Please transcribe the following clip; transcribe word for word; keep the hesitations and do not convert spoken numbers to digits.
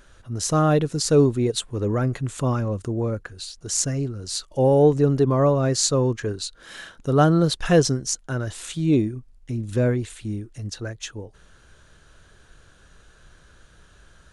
On the side of the Soviets were the rank and file of the workers, the sailors, all the undemoralized soldiers, the landless peasants, and a few, a very few, intellectuals.